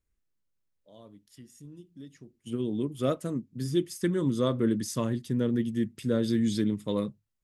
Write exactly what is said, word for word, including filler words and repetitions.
Abi kesinlikle çok güzel olur. Zaten biz hep istemiyor muyuz abi böyle bir sahil kenarında gidip plajda yüzelim falan.